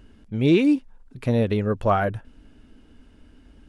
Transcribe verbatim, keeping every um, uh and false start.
"Me?" the Canadian replied.